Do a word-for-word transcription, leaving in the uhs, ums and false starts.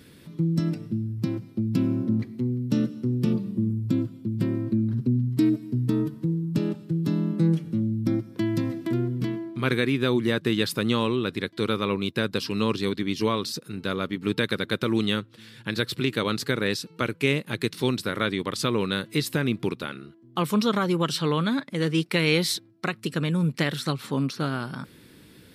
Margarida Ullate i Estanyol, la directora de la Unitat de Sonors i Audiovisuals de la Biblioteca de Catalunya, ens explica abans que res per què aquest fons de Ràdio Barcelona és tan important. El fons de Ràdio Barcelona he de dir que és pràcticament un terç del fons de,